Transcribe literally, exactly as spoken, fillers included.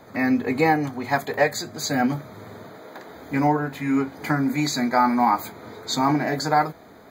And again, we have to exit the sim in order to turn VSync on and off. So I'm going to exit out of